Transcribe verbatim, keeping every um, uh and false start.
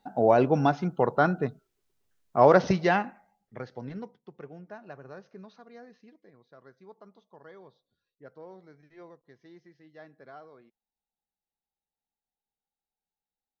o algo más importante. Ahora sí ya, respondiendo tu pregunta, la verdad es que no sabría decirte, o sea, recibo tantos correos y a todos les digo que sí, sí, sí, ya he enterado y